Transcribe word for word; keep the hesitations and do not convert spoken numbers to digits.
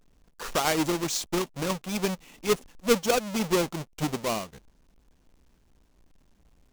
cries over spilt milk, even if the jug be broken to the bargain.